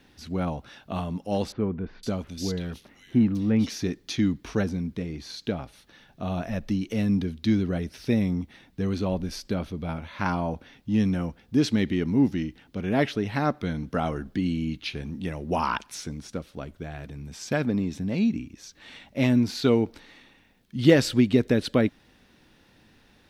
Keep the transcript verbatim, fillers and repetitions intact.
as well. Um, also the stuff where he links it to present day stuff. Uh, at the end of Do the Right Thing, there was all this stuff about how, you know, this may be a movie, but it actually happened, Broward Beach and, you know, Watts and stuff like that in the seventies and eighties. And so, yes, we get that Spike